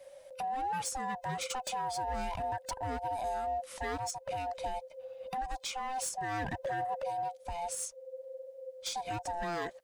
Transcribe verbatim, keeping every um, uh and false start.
Marcella brushed her tears away and looked at Raggedy Ann, flat as a pancake, and with a cheery smile upon her painted face. She had to laugh,